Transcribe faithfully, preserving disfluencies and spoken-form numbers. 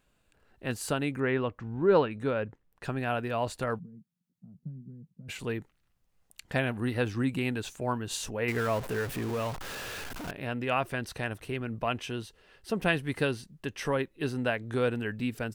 And Sonny Gray looked really good coming out of the All-Star break. Sonny Gray especially kind of re- has regained his form, his swagger out there, if you will. Uh, and the offense kind of came in bunches, sometimes because Detroit isn't that good and their defense